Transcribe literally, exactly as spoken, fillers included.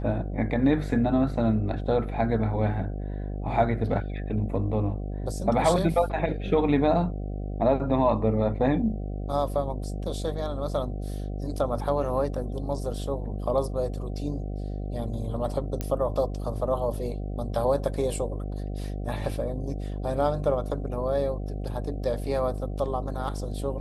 فكان نفسي ان انا مثلا اشتغل في حاجه بهواها، او حاجه تبقى حياتي المفضله. بس انت مش فبحاول شايف. دلوقتي احب شغلي بقى على قد ما اقدر بقى، فاهم؟ اه فاهمك، بس انت مش شايف يعني إن مثلا انت لما تحول هوايتك دي لمصدر شغل خلاص بقت روتين؟ يعني لما تحب تفرغ طاقتك هتفرغها في ايه؟ ما انت هوايتك هي شغلك. يعني فاهمني؟ اي نعم، انت لما تحب الهواية وتبدأ هتبدع فيها وهتطلع منها احسن شغل.